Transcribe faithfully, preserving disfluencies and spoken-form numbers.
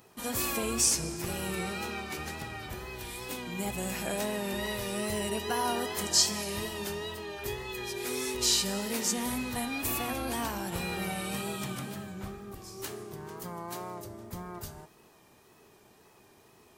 The face so near, never heard about the change. Shoulders and then fell out of range.